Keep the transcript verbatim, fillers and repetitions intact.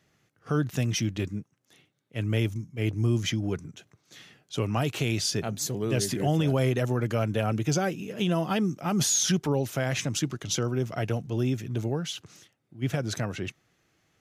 heard things you didn't, and may have made moves you wouldn't. So in my case, it, Absolutely that's the only that. way it ever would have gone down, because I, you know, I'm, I'm super old fashioned. I'm super conservative. I don't believe in divorce. We've had this conversation